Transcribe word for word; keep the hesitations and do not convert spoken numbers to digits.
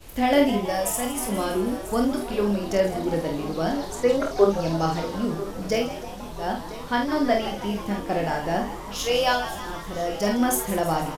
ಸ್ಥಳದಿಂದ ಸರಿಸುಮಾರು ಒಂದು ಕಿಲೋಮೀಟರ್ ದೂರದಲ್ಲಿರುವ ಸಿಂಗ್ಪುರ್ ಎಂಬ ಹಳ್ಳಿಯು ಜೈನರಿಂದ ಹನ್ನೊಂದನೇ ತೀರ್ಥಂಕರರಾದ ಶ್ರೇಯಾಂಸನಾಥರ ಜನ್ಮಸ್ಥಳವಾಗಿದೆ.